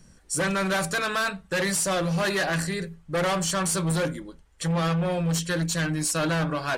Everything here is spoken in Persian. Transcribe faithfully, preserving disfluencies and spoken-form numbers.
زندان رفتن من در این سالهای اخیر برام شانس بزرگی بود که معما و مشکل چندین ساله هم را حل